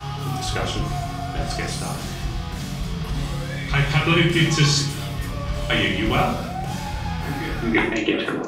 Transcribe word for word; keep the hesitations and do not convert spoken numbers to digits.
Discussion. Let's get started. Hi, Pablo. Good to see you. Are you? You well? I'm good. Thank you.